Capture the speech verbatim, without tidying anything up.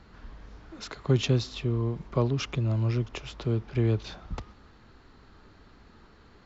с какой частью полушкина мужик чувствует привет